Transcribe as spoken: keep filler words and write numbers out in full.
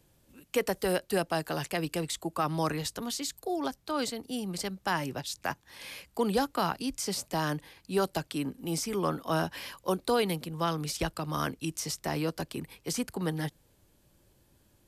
ketä työ, työpaikalla kävi, kävikö kukaan morjastamassa. Siis kuulla toisen ihmisen päivästä. Kun jakaa itsestään jotakin, niin silloin ö, on toinenkin valmis jakamaan itsestään jotakin. Ja sitten kun mennään